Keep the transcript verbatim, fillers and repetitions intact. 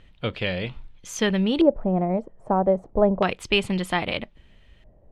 Okay. So the media planners saw this blank white space and decided,